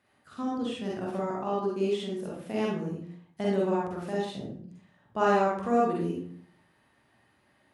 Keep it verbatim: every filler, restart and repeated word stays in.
accomplishment of our obligations of family and of our profession, by our probity,